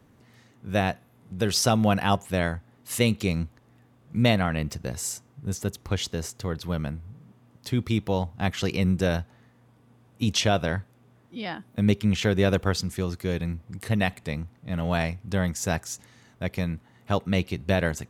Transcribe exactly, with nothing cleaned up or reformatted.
that there's someone out there thinking men aren't into this. This let's push this towards women. Two people actually into each other. Yeah. And making sure the other person feels good and connecting in a way during sex that can help make it better. It's like,